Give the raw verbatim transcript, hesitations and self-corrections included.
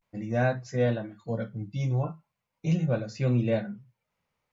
La finalidad sea la mejora continua, es la evaluación y learning.